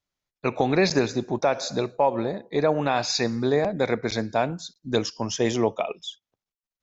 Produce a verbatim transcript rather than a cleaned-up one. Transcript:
El Congrés dels Diputats del poble era una assemblea de representants dels consells locals.